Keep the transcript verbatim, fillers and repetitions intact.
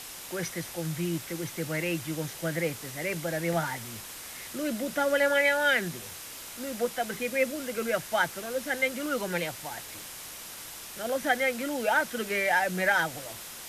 queste sconfitte, questi pareggi con squadrette sarebbero arrivati, lui buttava le mani avanti, lui buttava, perché quei punti che lui ha fatto non lo sa neanche lui come li ha fatti, non lo sa neanche lui, altro che miracolo.